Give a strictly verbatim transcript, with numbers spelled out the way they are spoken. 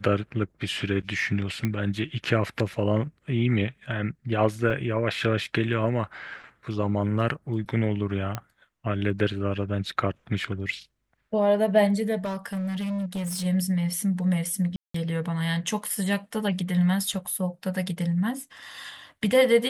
kadarlık bir süre düşünüyorsun? Bence iki hafta falan iyi mi? Yani yazda yavaş yavaş geliyor ama bu zamanlar uygun olur ya. Hallederiz, aradan çıkartmış oluruz. Bu arada bence de Balkanları en iyi gezeceğimiz mevsim bu mevsim gibi geliyor bana. Yani çok sıcakta da gidilmez, çok soğukta da gidilmez. Bir de dediğin